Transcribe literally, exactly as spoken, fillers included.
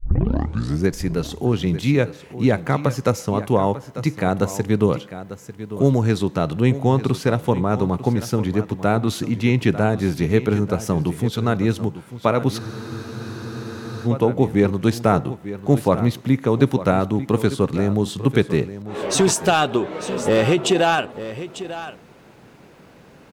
exercidas hoje em dia e a capacitação atual de cada servidor. Como resultado do encontro, será formada uma comissão de deputados e de entidades de representação do funcionalismo para buscar junto ao governo do Estado, conforme explica o deputado professor Lemos, do P T. Se o Estado é, retirar... É, retirar